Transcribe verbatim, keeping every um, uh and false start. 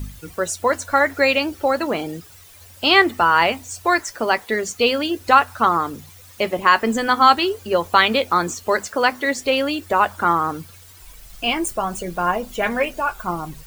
for Sports Card Grading for the win, and by sports collectors daily dot com. If it happens in the hobby, you'll find it on sports collectors daily dot com. And sponsored by gem rate dot com.